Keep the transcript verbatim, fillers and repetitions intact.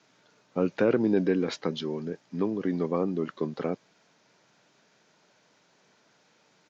Al termine della stagione, non rinnovando il contratto